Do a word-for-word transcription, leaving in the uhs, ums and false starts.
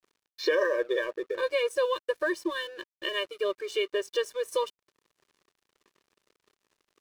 Sure, I'd be happy to. Okay, so what, the first one, and I think you'll appreciate this, just with social